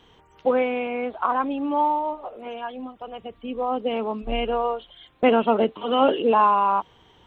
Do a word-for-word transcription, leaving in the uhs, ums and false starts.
Pues ahora mismo eh, hay un montón de efectivos de bomberos, pero sobre todo la